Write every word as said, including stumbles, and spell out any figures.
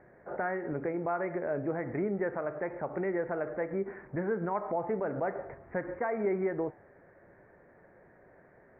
लगता है कई बार एक जो है ड्रीम जैसा लगता है, एक सपने जैसा लगता है कि this is not possible, but सच्चाई यही है दोस्तों।